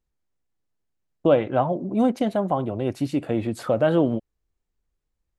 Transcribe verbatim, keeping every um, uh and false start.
对，然后因为健身房有那个机器可以去测，但是我